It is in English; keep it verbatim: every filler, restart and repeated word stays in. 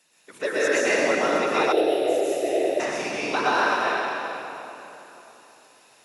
If there is anyone